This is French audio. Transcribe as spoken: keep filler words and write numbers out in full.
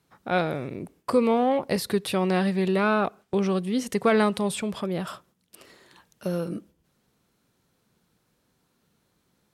Euh, comment est-ce que tu en es arrivé là aujourd'hui ? C'était quoi l'intention première ? euh...